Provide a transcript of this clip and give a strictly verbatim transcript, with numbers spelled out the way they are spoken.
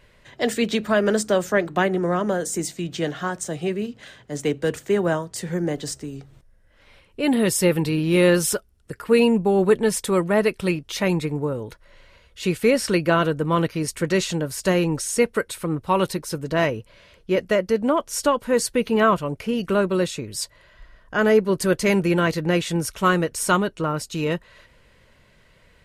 And Fiji Prime Minister Frank Bainimarama says Fijian hearts are heavy as they bid farewell to Her Majesty. In her seventy years, the Queen bore witness to a radically changing world. She fiercely guarded the monarchy's tradition of staying separate from the politics of the day, yet that did not stop her speaking out on key global issues. Unable to attend the United Nations Climate Summit last year,